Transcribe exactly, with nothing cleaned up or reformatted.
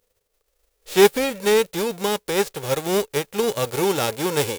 શેફિલ્ડને ટ્યુબમાં paste ભરવું એટલું અઘરું લાગ્યું નહીં.